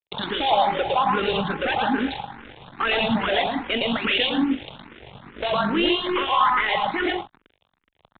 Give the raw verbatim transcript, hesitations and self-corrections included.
To solve the problems of the present, I am collect information that we are attempting